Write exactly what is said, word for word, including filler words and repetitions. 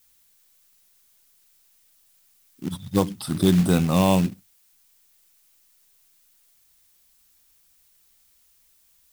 بالظبط جدا اه.